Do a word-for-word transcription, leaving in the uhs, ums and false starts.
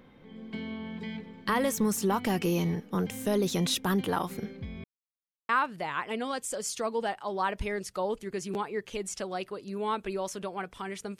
Alles muss locker gehen und völlig entspannt laufen. Have that. I know that's a struggle that a lot of parents go through because you want your kids to like what you want, but you also don't want to punish them